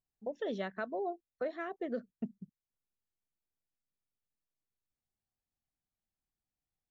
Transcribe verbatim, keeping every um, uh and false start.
Eu falei, já acabou. Foi rápido.